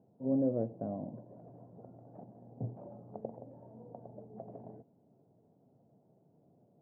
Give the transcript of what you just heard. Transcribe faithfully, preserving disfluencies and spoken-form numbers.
one of our songs.